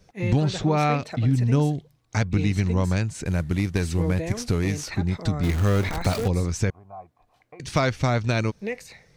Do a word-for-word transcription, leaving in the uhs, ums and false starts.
Bonsoir, you know I believe in romance, and I believe there's romantic stories who need to be heard by all of us every night. eight five five nine oh Next.